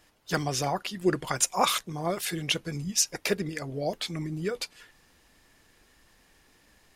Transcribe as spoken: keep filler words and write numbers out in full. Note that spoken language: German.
Yamazaki wurde bereits achtmal für den Japanese Academy Award nominiert.